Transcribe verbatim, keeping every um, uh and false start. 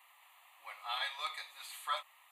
When I look at this fret